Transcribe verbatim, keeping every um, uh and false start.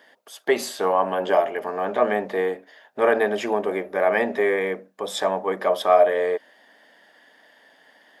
spesso a mangiarle, fondamentalmente non rendendoci conto che veramente possiamo poi causare